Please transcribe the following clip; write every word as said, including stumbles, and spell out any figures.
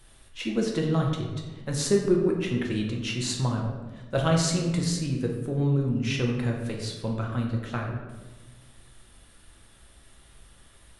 She was delighted, and so bewitchingly did she smile, that I seemed to see the full moon showing her face from behind a cloud.